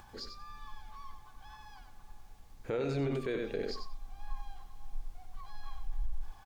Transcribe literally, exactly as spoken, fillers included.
Hören Sie mit Fairplex.